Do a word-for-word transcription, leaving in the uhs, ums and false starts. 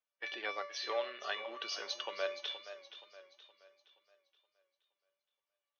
Rechtlicher Sanktionen ein gutes Instrument.